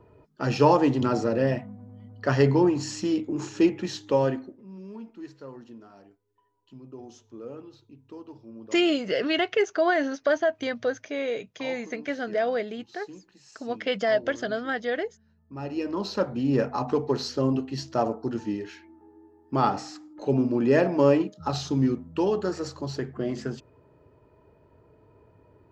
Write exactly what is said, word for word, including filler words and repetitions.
A jovem de Nazaré carregou em si um feito histórico muito extraordinário, que mudó os planos y todo rumo. Sí, mira que es como esos pasatiempos que, que dicen que son de abuelitas, como que ya de personas mayores. Maria não sabia a proporção do que estava por vir, mas, como mulher-mãe, assumiu todas as consequências.